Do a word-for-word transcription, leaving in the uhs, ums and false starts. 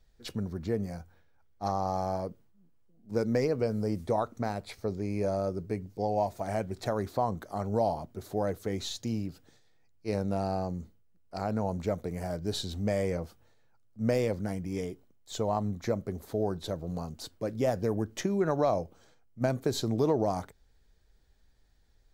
Richmond, Virginia, uh, that may have been the dark match for the uh, the big blow off I had with Terry Funk on Raw before I faced Steve in. Um, I know I'm jumping ahead. This is May of May of ninety-eight, so I'm jumping forward several months. But yeah, there were two in a row, Memphis and Little Rock.